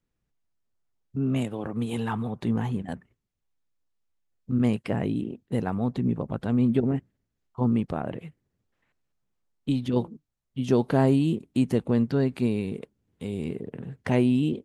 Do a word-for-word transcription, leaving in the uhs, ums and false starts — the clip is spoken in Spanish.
Me dormí en la moto, imagínate. Me caí de la moto y mi papá también, yo me, con mi padre. Y yo, yo caí y te cuento de que eh, caí